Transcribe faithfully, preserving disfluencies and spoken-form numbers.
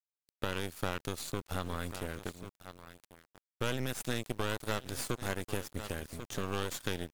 برای فردا صبح هماهنگ کرده بود، ولی مثل اینکه باید قبل صبح حرکت میکردیم چون راهش خیلی